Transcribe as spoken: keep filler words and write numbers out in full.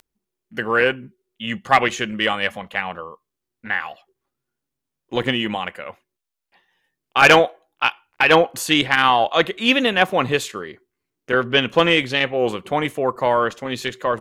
the grid, you probably shouldn't be on the F one calendar now. Looking at you, Monaco. I don't I, I don't see how, like, even in F one history, there have been plenty of examples of twenty-four cars, twenty-six cars